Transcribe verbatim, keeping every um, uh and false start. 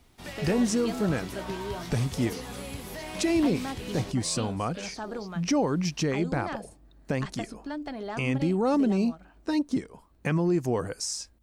Denzel Fernando, thank you. Jamie, thank you so much. George J. Babel, thank you. Andy Romney, thank you. Emily Voorhis,